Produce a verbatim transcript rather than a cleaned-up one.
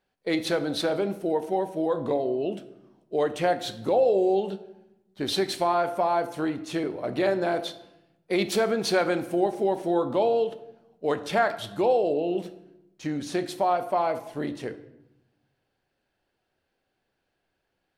eight seven seven, four four four, GOLD, or text GOLD to six five five three two. Again, that's eight seven seven, four four four, GOLD, or text GOLD to six five five three two.